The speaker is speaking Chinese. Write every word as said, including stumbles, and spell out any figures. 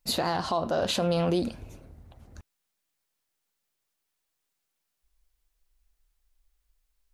去爱好的生命力。